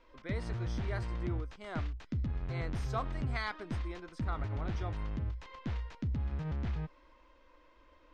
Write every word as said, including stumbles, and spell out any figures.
But basically, she has to deal with him, and something happens at the end of this comic. I want to jump...